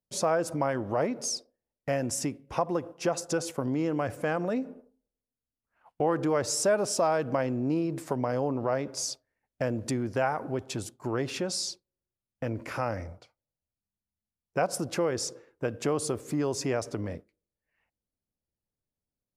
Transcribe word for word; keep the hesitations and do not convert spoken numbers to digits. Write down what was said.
exercise my rights and seek public justice for me and my family? Or do I set aside my need for my own rights and do that which is gracious and kind? That's the choice that Joseph feels he has to make.